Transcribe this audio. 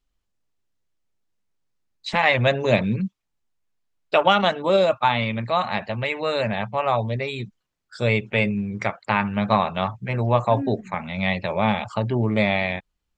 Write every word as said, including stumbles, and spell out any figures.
ใช่มันเหมือนจะว่ามันเวอร์ไปมันก็อาจจะไม่เวอร์นะเพราะเราไม่ได้เคยเป็นกัปตันมาก่อนเนาะไม่รู้ว่าเขาปลูกฝังยังไงแต่ว่าเขาดูแล